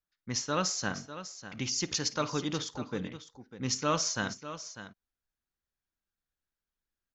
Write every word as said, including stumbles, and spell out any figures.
Myslel jsem, když jsi přestal chodit do skupiny. Myslel jsem,